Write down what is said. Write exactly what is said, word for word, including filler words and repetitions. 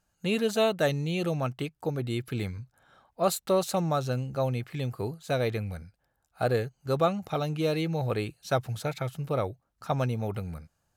नै रोजा दाइन नि र'मान्टिक कमेडी फिल्म अष्ट चम्माजों गावनि फिल्मखौ जागायदोंमोन आरो गोबां फालांगियारि महरै जाफुंसार सावथुनफोराव खामानि मावदोंमोन।